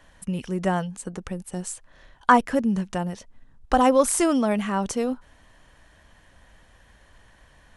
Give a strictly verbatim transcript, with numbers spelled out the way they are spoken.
"Neatly done," said the princess. "I couldn't have done it, but I will soon learn how to."